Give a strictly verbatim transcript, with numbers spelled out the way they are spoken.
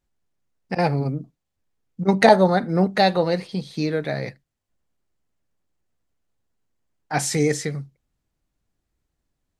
Ah, bueno. Nunca comer, nunca comer jengibre otra vez. Así es, sí.